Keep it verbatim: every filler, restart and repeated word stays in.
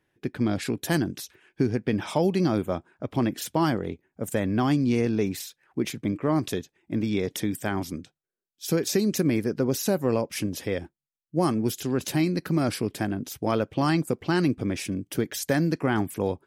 the commercial tenants who had been holding over upon expiry of their nine-year lease, which had been granted in the year two thousand. So it seemed to me that there were several options here. One was to retain the commercial tenants while applying for planning permission to extend the ground floor